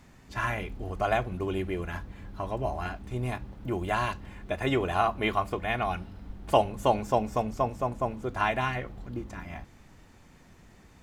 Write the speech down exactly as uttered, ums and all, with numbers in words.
ใช่โอ้ตอนแรกผมดูรีวิวนะเขาก็บอกว่าที่เนี่ยอยู่ยากแต่ถ้าอยู่แล้วมีความสุขแน่นอนส่งส่งส่งส่งส่งส่งส่งสุดท้ายได้โคตรดีใจอ่ะ